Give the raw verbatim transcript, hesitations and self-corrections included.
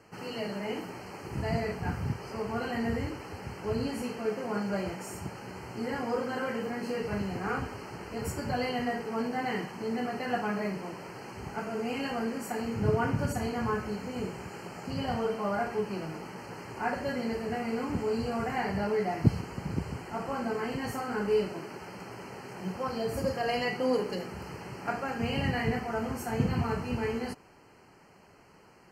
கீழே எழுதுறேன் டைரக்டா. ஸோ முதல்ல என்னது y is equal to one by x. இதை ஒரு தடவை டிஃபரன்ஷியேட் பண்ணிங்கன்னா எக்ஸ்க்கு தலையில் என்ன இருக்குது ஒன் தானே, இந்த மெத்தடில் பண்ணுறேன். இப்போ அப்போ மேலே வந்து சைன் இந்த ஒன்க்கு சைனை மாற்றிட்டு கீழே ஒரு பவரை கூட்டிடணும். அடுத்தது எனக்கு என்ன வேணும் ஒய்யோட டபுள் டேஷ். அப்போ அந்த மைனஸ் ஒன் அப்படியே இருக்கும். இப்போது எக்ஸுக்கு தலையில் டூ இருக்குது. அப்போ மேலே நான் என்ன பண்ணணும் சைனை மாற்றி மைனஸ்